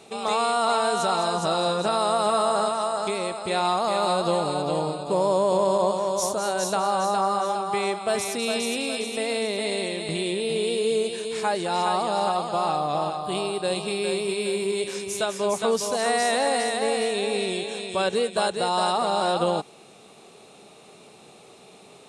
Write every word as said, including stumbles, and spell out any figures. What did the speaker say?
ज़हरा के प्यारों को सलाम, बेबसी में भी हया बाकी रही। सब हुसैनी पर्दादारों